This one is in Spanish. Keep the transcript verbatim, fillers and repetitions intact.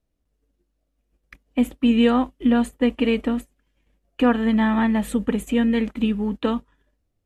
Expidió los decretos que ordenaban la supresión del tributo